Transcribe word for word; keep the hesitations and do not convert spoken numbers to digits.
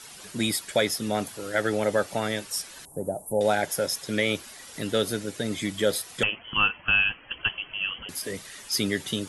at least twice a month for every one of our clients. They got full access to me, and those are the things you just don't see. Senior team